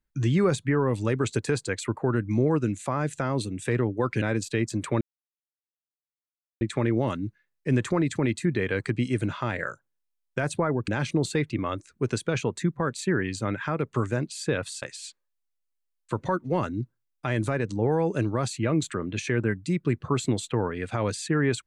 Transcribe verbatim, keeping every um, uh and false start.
The U S Bureau of Labor Statistics recorded more than five thousand fatal work in the United States in twenty twenty-one, and the twenty twenty-two data could be even higher. That's why we're National Safety Month with a special two-part series on how to prevent S I Fs. For part one, I invited Laurel and Russ Youngstrom to share their deeply personal story of how a serious